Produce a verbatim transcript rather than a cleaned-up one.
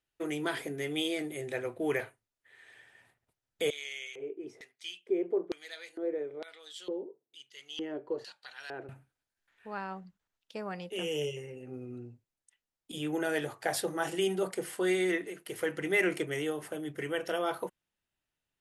una imagen de mí en, en la locura. Eh, y sentí que por primera vez no era el raro yo y tenía cosas para dar. Wow, qué bonito. Eh, y uno de los casos más lindos que fue, que fue el primero, el que me dio, fue mi primer trabajo,